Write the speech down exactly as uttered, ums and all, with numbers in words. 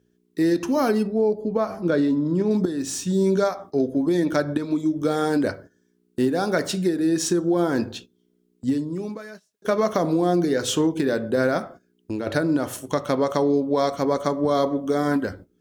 etwalibwa okuba nga ye nnyumba esinga okuba enkadde mu Uganda era nga kigereesebwa nti ye nnyumba ya Kabaka Mwanga yasookera ddala nga tannafuuka kabaka w'obwakabaka bwa Buganda.